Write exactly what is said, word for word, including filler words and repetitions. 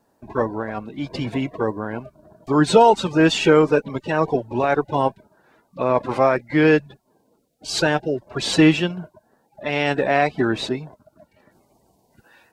program, the E T V program. The results of this show that the mechanical bladder pump uh, provide good sample precision and accuracy.